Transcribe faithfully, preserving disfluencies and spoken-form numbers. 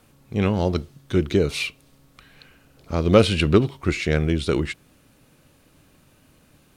you know, all the good gifts. Uh, the message of biblical Christianity is that we should